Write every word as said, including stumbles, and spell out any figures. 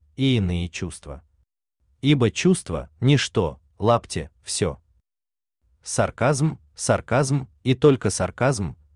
и иные чувства. Ибо чувство – ничто, лапти – все. Сарказм, сарказм и только сарказм